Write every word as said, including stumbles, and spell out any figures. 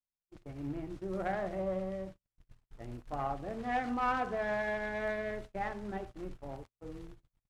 came into her head. Saying, Father and their mother can make me fall through.